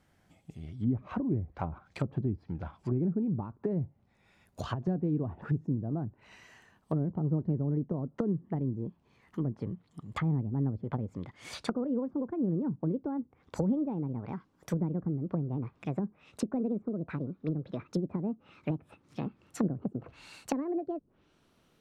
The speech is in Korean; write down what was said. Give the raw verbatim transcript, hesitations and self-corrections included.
이 하루에 다 겹쳐져 있습니다. 우리에게는 흔히 막대, 과자데이로 알고 있습니다만 오늘 방송을 통해서 오늘이 또 어떤 날인지 한 번쯤 다양하게 만나보시길 바라겠습니다. 첫 곡으로 이 곡을 선곡한 이유는요, 오늘이 또한 보행자의 날이라고 그래요. 두 다리를 걷는 보행자의 날. 그래서 직관적인 선곡의 달인 민동 피디가 지기탑의 렉스를 선곡했습니다. 자, 많은 분들께